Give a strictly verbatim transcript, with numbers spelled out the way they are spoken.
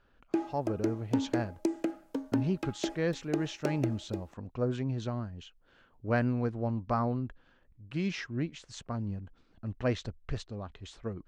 hovered over his head, and he could scarcely restrain himself from closing his eyes, when, with one bound, Guiche reached the Spaniard and placed a pistol at his throat.